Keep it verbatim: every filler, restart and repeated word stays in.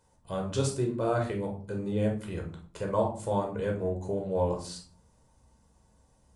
I'm just embarking in the Amphion, cannot find Admiral Cornwallis.